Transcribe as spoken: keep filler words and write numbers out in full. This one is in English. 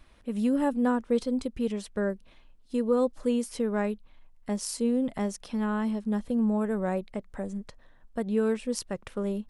If you have not written to Petersburg, you will please to write as soon as can. I have nothing more to write at present, but yours respectfully,